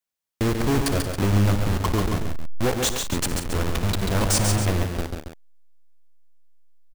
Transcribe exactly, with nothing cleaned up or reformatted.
The reporter, leaning up in the corner, watched Susan's boy pointed outside in.